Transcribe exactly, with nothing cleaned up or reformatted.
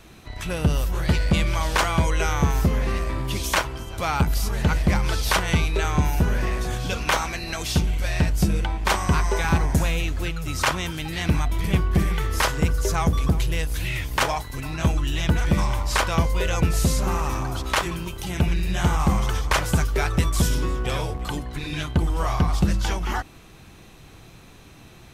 Club, in my roll on, kicks out the box, I got my chain on. Look, mama know she bad to the bone. I got away with these women and my pimpin'. Slick talking cliff, walk with no limit. Start with a massage, then we can menage. Plus I got that two-door coupe in the garage. Let your heart